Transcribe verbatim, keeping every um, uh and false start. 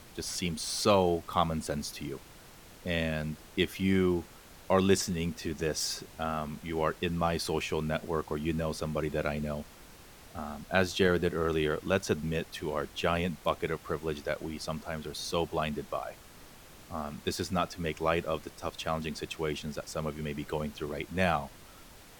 just seems so common sense to you. And if you are listening to this, um, you are in my social network or you know somebody that I know, um, as Jared did earlier, let's admit to our giant bucket of privilege that we sometimes are so blinded by. Um, this is not to make light of the tough, challenging situations that some of you may be going through right now,